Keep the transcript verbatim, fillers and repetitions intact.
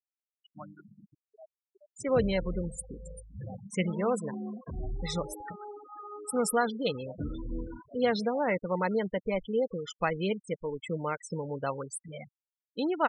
Сегодня я буду мстить. Серьезно, жестко, с наслаждением. Я ждала этого момента пять лет, и уж поверьте, получу максимум удовольствия. И неважно,